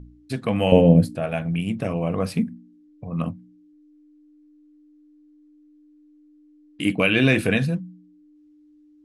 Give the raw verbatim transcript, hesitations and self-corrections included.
Es como estalagmita o algo así, ¿o no? ¿Y cuál es la diferencia?